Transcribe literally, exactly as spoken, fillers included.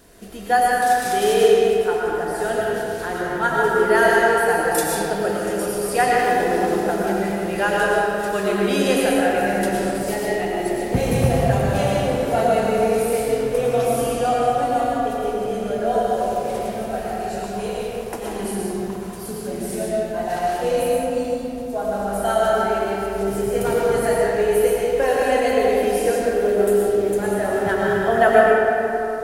Políticas de aplicación a los más vulnerables, a los distintos colectivos sociales, como venimos también desplegando con el I E S a través de los sociales de la Nación Médica, también cuando hemos ido bueno, extendiéndolo, extendiendo para aquellos que tienen su suspensión a la vejez y cuando pasaban del sistema de P S perdían el beneficio, pero bueno, más a una, a una